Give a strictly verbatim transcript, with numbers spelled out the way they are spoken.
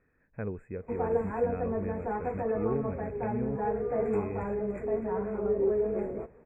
Hello, szia, Tiba, mit csinálok, miért vagy, jó, vagy nekem jó, és